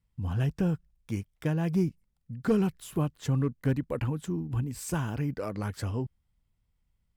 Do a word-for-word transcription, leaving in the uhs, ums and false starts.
मलाई त केकका लागि गलत स्वाद छनोट गरिपठाउँछु भनी साह्रै डर लाग्छ हौ।